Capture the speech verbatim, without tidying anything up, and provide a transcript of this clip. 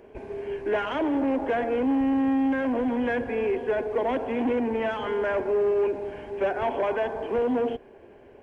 لعمرك إنهم لفي سكرتهم يعمهون فأخذتهم